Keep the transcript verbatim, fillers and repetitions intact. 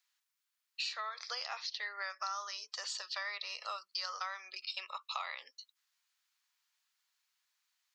Shortly after Reveille, the severity of the alarm became apparent.